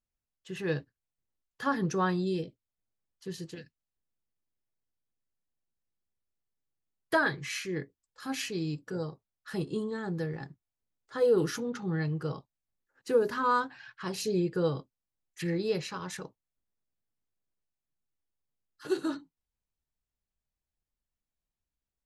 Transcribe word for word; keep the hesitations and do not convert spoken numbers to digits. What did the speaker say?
就是他很专业，就是这，但是他是一个很阴暗的人，他又有双重人格，就是他还是一个职业杀手。